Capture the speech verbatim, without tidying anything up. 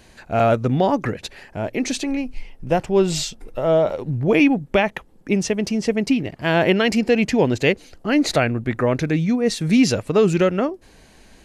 Uh, the Margaret. Uh, interestingly, that was uh, way back in seventeen seventeen. Uh, in nineteen thirty-two on this day, Einstein would be granted a U S visa. For those who don't know,